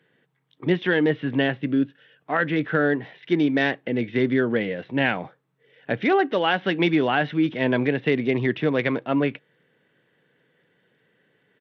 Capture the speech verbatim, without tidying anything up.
Mister and Missus Nasty Boots, R J Kern, Skinny Matt, and Xavier Reyes. Now, I feel like the last, like maybe last week, and I'm going to say it again here too, I'm like, I'm, I'm like,